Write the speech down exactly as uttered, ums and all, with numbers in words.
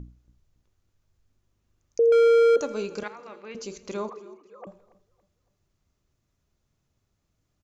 этого играла в этих трех